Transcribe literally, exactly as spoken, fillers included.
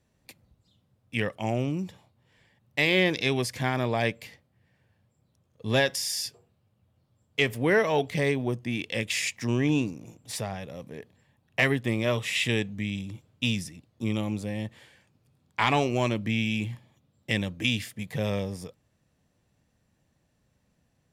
your own. And it was kind of like, let's, if we're okay with the extreme side of it, everything else should be easy. You know what I'm saying? I don't want to be in a beef because